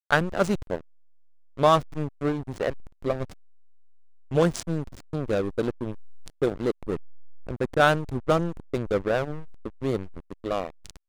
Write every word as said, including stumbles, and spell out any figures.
And as he talked, Martin drew his empty glass, moistened his finger with a little spilt liquid, and began to run the finger round the rim of the glass.